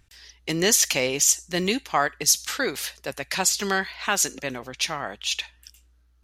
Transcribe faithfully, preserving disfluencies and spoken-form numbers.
In this case, the new part is proof that the customer hasn't been overcharged.